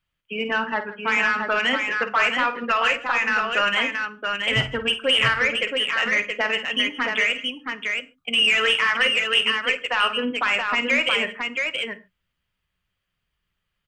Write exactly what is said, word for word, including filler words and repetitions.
Do you know has a sign-on bonus? It's a five thousand dollars sign-on bonus, bonus, and it's a weekly average of just under seventeen hundred, and a yearly average of eighty-six thousand five hundred.